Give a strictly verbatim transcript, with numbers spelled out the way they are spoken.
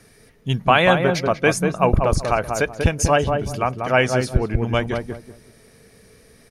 In Bayern wird stattdessen auch das Kfz-Kennzeichen des Landkreises vor die Nummer geschrieben.